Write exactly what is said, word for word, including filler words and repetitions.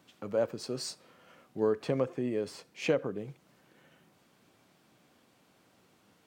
of Ephesus, where Timothy is shepherding.